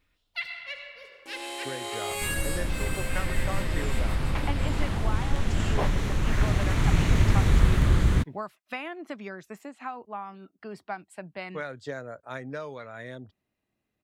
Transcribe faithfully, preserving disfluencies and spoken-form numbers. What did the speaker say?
Great job. And then people come and talk to you about it. And is it wild to you that the people that are coming to talk to you were fans of yours? This is how long Goosebumps have been. Well, Jenna, I know what I am.